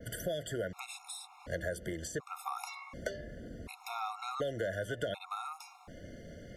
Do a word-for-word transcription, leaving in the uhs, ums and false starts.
far too ambitious and has been simplified. It no longer has a dynamo